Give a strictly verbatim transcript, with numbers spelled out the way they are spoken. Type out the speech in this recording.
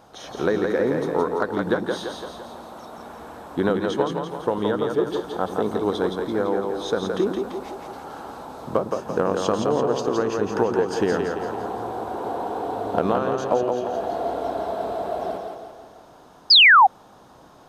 Lelijk Eend or Ugly Ducks. You know this one from Yellowfit? I think it was a P L seventeen. But there are some more restoration projects here. A nice old